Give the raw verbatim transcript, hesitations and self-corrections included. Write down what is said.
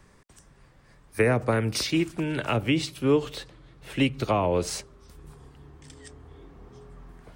Wer beim Cheaten erwischt wird, fliegt raus.